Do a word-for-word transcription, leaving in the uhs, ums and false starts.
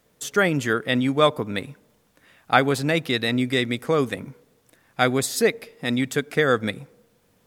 stranger, and you welcomed me. I was naked, and you gave me clothing. I was sick, and you took care of me.